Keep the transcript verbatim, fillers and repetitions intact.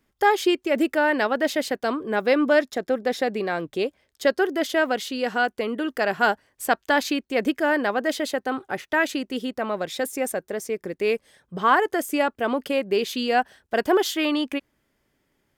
सप्ताशीत्यधिक नवदशशतं नवेम्बर् चतुर्दश दिनाङ्के चतुर्दश वर्षीयः तेण्डुल्करः सप्ताशीत्यधिक नवदशशतं अष्टाशीतिः तमवर्षस्य सत्रस्य कृते भारतस्य प्रमुखे देशीय प्रथमश्रेणी क्रि